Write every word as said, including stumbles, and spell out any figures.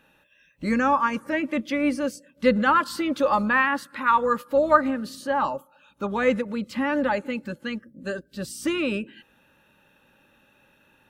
You know, I think that Jesus did not seem to amass power for Himself the way that we tend, I think, to think, that, to see